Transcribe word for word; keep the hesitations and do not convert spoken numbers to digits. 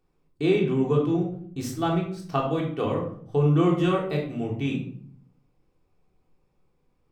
এই দুৰ্গটো ইছলামিক স্থাপত্যৰ সৌন্দৰ্য্যৰ এক মূৰ্তি।